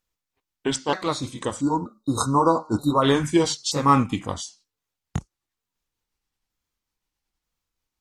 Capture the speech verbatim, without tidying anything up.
Esta clasificación ignora equivalencias semánticas.